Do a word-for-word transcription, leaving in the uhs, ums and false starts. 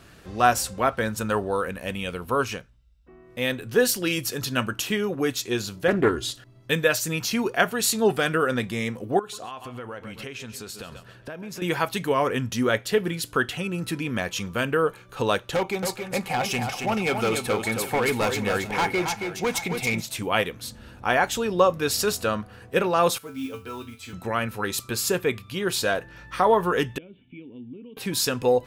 less weapons than there were in any other version. And this leads into number two, which is vendors. In Destiny two, every single vendor in the game works off of a reputation system. That means that you have to go out and do activities pertaining to the matching vendor, collect tokens, and cash in twenty of those tokens for a legendary package, which contains two items. I actually love this system. It allows for the ability to grind for a specific gear set, however it does feel a little too simple